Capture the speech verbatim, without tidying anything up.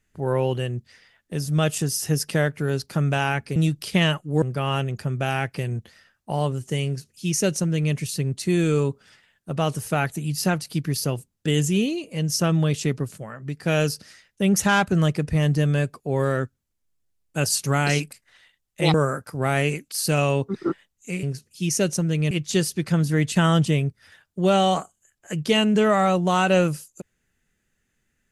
world. And as much as his character has come back, and you can't work and gone and come back and all of the things, he said something interesting too about the fact that you just have to keep yourself busy in some way, shape, or form, because things happen like a pandemic or a strike and work, right? So it, he said something, and it just becomes very challenging. Well, again, there are a lot of